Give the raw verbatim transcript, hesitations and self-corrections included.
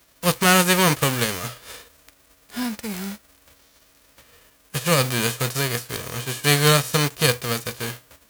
ott már azért van probléma. Hát igen. És rohadt bűnös volt az egész félelmes, és végül azt hiszem kijött a vezető.